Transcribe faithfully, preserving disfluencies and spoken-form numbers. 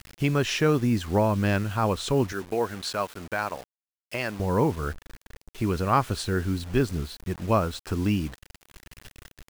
He must show these raw men how a soldier bore himself in battle, and, moreover, he was an officer whose business it was to lead.